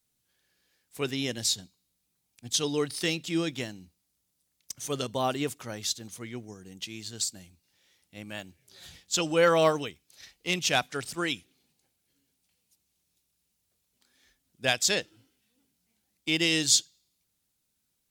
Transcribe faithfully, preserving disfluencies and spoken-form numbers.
for the innocent. And so, Lord, thank you again for the body of Christ and for your word. In Jesus' name, amen. So where are we? In chapter three. That's it. It is